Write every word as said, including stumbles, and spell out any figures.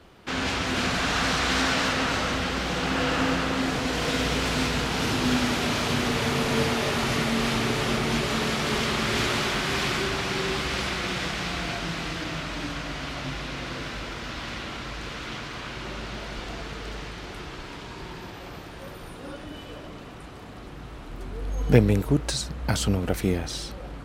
Benvinguts a Sonografies.